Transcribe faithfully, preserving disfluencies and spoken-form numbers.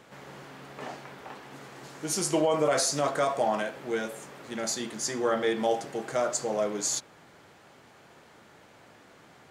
This is the one that I snuck up on it with, you know, so you can see where I made multiple cuts while I was